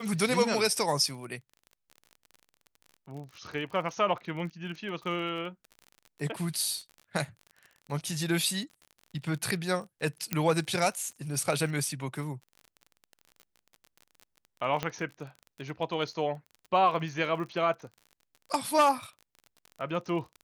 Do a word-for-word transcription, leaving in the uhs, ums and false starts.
Vous donnez-moi mon restaurant si vous voulez. Vous serez prêt à faire ça alors que Monkey D. Luffy est votre... Écoute, Monkey D. Luffy, il peut très bien être le roi des pirates, il ne sera jamais aussi beau que vous. Alors j'accepte, et je prends ton restaurant. Pars, misérable pirate. Au revoir. À bientôt.